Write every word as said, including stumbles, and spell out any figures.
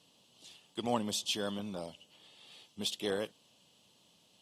Good morning, Mister Chairman, uh, Mister Garrett.